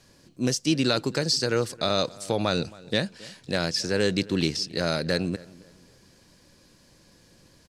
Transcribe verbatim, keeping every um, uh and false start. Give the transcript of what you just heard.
mesti dilakukan secara uh, formal, ya, ya, secara ditulis, ya, dan